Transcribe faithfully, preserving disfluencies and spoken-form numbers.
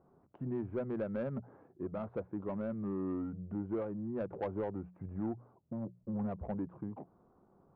qui n'est jamais la même, et ben ça fait quand même euh, deux heures et demie à trois heures de studio où on apprend des trucs